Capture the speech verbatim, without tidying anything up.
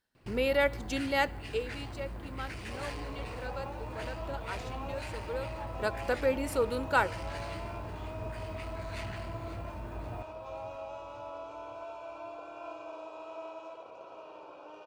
मेरठ जिल्ल्यांत एबीचे किमान णव युनिट रगत उपलब्ध आशिल्ल्यो सगळ्यो रक्तपेढी सोदून काड.